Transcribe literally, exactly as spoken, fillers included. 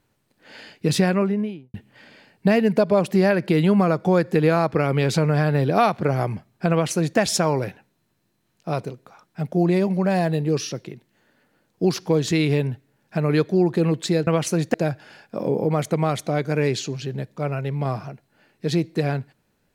Ja sehän oli niin. Näiden tapausten jälkeen Jumala koetteli Abrahamia ja sanoi hänelle, Abraham, hän vastasi, tässä olen. Aatelkaa, hän kuuli jonkun äänen jossakin. Uskoi siihen, hän oli jo kulkenut sieltä, vastasi tätä omasta maasta aika reissun sinne Kanaanin maahan. Ja sitten hän